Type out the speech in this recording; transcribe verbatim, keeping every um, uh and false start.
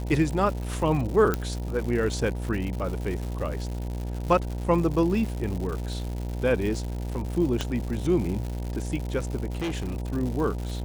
It is not from works that we are set free by the faith of Christ, but from the belief in works, that is, from foolishly presuming to seek justification through works.